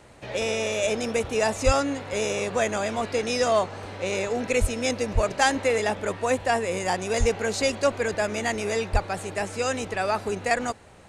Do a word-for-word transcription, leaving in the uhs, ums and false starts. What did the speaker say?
Eh, en investigación, eh, bueno, hemos tenido eh, un crecimiento importante de las propuestas de, a nivel de proyectos, pero también a nivel capacitación y trabajo interno.